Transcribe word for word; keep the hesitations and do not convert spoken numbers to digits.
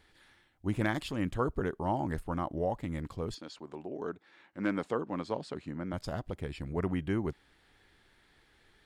We can actually interpret it wrong if we're not walking in closeness with the Lord. And then the third one is also human. That's application. What do we do with